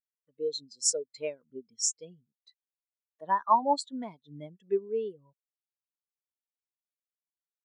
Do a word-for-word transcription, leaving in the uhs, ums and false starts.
The visions are so terribly distinct that I almost imagine them to be real.